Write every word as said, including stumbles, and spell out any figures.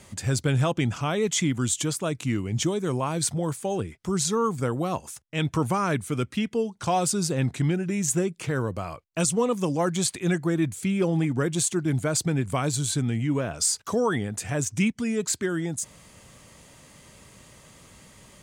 has been helping high achievers just like you enjoy their lives more fully, preserve their wealth, and provide for the people, causes, and communities they care about. As one of the largest integrated fee-only registered investment advisors in the U S, Corient has deeply experienced